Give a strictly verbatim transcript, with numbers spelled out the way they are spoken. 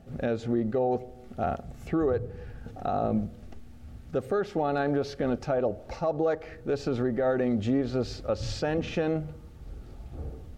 as we go uh, through it. Um, the first one I'm just going to title Public. This is regarding Jesus' ascension.